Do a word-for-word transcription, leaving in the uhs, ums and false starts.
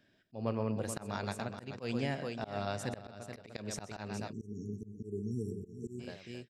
momen-momen bersama anak-anak tadi poinnya uh, saya dapat ketika misalkan berarti